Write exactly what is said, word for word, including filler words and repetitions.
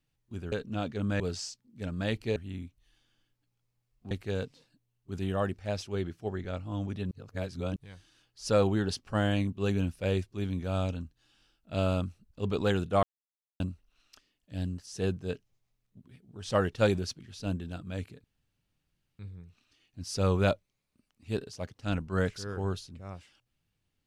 whether not going to make was going to make it, he make it, whether he already passed away before we got home. We didn't tell guys going. Yeah. So we were just praying, believing in faith, believing in God, and um, a little bit later the doctor came in and said that we're sorry to tell you this, but your son did not make it. Mm-hmm. And so that hit us like a ton of bricks, sure. of course. And Gosh.